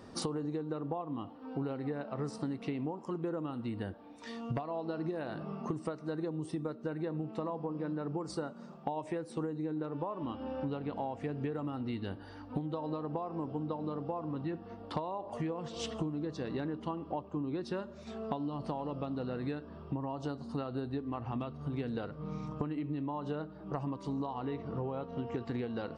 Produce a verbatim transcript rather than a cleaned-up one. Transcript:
So'raydiganlar bormi? Ularga rizqini keng-mo'l qilib beraman deydi. Balolarga, kulfatlarga, musibatlarga mubtalo bo'lganlar bo'lsa, ofiyat so'raydiganlar bormi? Ularga ofiyat beraman deydi. Undoqlar bormi, bundoqlar bormi deb to quyosh chiqqunigacha, ya'ni tong otgunigacha Alloh taolo bandalariga murojaat qiladi deb marhamat qilganlar. Buni Ibn Moja rahmatulloh alayh rivoyat qilib keltirganlar.